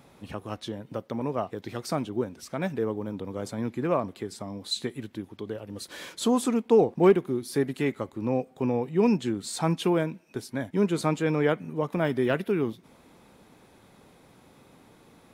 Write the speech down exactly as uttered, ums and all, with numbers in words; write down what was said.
ひゃくはちえんだったものが、えー、とひゃくさんじゅうごえんですかね、れいわごねんどの概算要求ではあの計算をしているということであります。そうすると、防衛力整備計画のこのよんじゅうさんちょうえんですね、よんじゅうさんちょうえんのや枠内でやり取りを